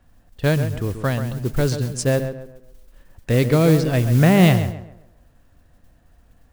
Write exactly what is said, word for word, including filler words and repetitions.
Turning to a friend, the president said, "There goes a man!"